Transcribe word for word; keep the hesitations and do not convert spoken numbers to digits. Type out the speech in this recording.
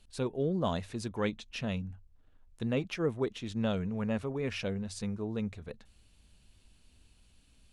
So all life is a great chain, the nature of which is known whenever we are shown a single link of it.